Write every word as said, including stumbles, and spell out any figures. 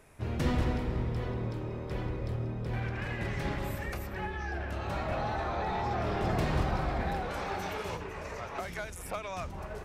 All right, guys, huddle up.